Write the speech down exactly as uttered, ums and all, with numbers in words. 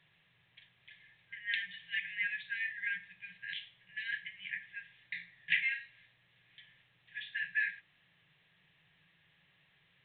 And then just like on the other side, we're going to clip off that nut and the excess scales. Push that back.